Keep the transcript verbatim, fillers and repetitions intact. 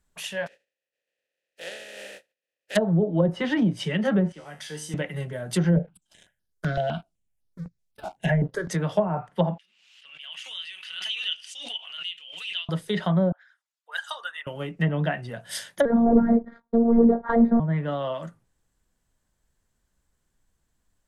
是。哎，我我其实以前特别喜欢吃西北那边，就是，呃，哎，这这个话不好怎么描述呢？就是可能它有点粗犷的那种味道的，非常的浑厚的那种味那种感觉。但是后来那个